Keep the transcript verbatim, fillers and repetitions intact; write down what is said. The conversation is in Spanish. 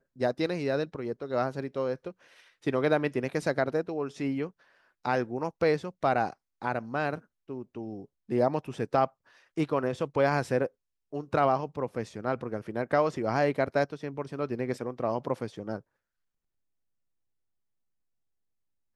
ya tienes idea del proyecto que vas a hacer y todo esto, sino que también tienes que sacarte de tu bolsillo algunos pesos para armar tu, tu, digamos, tu setup y con eso puedas hacer un trabajo profesional, porque al fin y al cabo, si vas a dedicarte a esto cien por ciento, tiene que ser un trabajo profesional.